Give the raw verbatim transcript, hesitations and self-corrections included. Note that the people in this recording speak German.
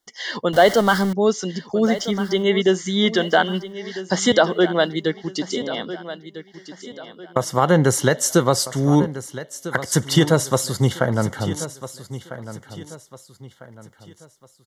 und weitermachen muss und die positiven Dinge wieder sieht und dann passiert auch irgendwann wieder gute Dinge. Was war denn das Letzte, was du akzeptiert hast, was du nicht verändern kannst?